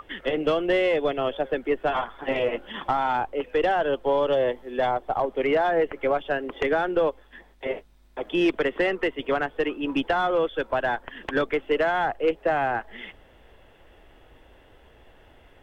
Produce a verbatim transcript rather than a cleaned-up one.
en donde, bueno, ya se empieza eh, a esperar por eh, las autoridades que vayan llegando eh, aquí presentes y que van a ser invitados para lo que será esta